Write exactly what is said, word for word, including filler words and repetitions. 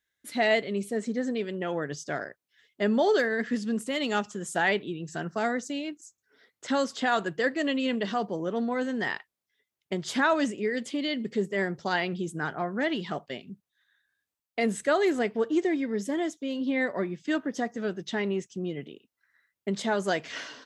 his head and he says he doesn't even know where to start. And Mulder, who's been standing off to the side eating sunflower seeds, tells Chow that they're going to need him to help a little more than that. And Chow is irritated because they're implying he's not already helping. And Scully's like, well, either you resent us being here or you feel protective of the Chinese community. And Chow's like,